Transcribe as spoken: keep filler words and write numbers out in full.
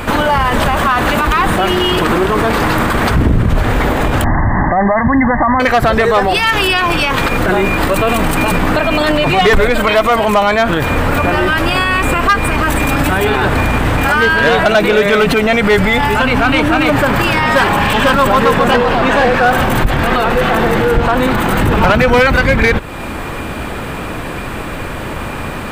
bulan sehat. Terima kasih. Tahun baru pun juga sama nih Kak Sandi apa mau? Iya iya iya. Sandi, foto dong. Perkembangan media. Dia begini seperti apa perkembangannya? Perkembangannya sehat sehat semuanya. Ya, kan lagi lucu-lucunya nih baby. Sandi, Sandi, Sandi. Bisa, bisa dong foto-foto. Bisa, bisa. Sandi. Karena dia boleh kan pakai grid.